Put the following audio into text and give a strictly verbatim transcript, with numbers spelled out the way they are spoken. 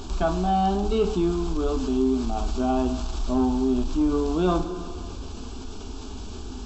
Come and if you will be my bride, oh if you will